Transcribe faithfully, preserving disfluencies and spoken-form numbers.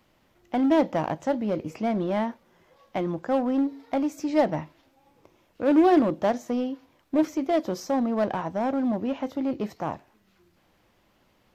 المادة التربية الإسلامية، المكون الاستجابة. عنوان الدرس: مفسدات الصوم والأعذار المبيحة للإفطار.